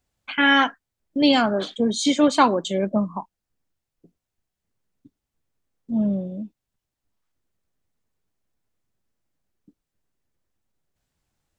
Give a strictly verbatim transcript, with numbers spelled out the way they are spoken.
它那样的就是吸收效果其实更好。嗯，